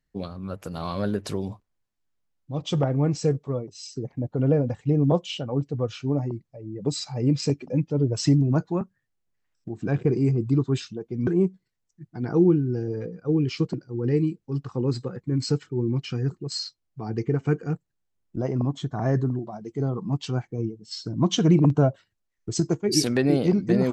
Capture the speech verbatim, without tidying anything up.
عامة أو عمل لي تروما. ماتش بعنوان سيربرايز، احنا كنا لنا داخلين الماتش، انا قلت برشلونه هي هيبص هيمسك الانتر غسيل ومكوى، وفي الاخر ايه هيديله في وشه. لكن ايه، انا اول اول الشوط الاولاني قلت خلاص بقى اتنين صفر والماتش هيخلص. بعد كده فجاه لاقي الماتش تعادل، وبعد كده ماتش رايح جاي. بس ماتش غريب. انت بس انت فاكر بس ايه، إيه بيني إيه اللي بيني